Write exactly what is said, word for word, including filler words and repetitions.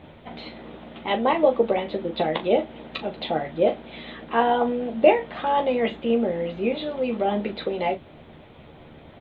At my local branch of the Target, of Target, um, their Conair steamers usually run between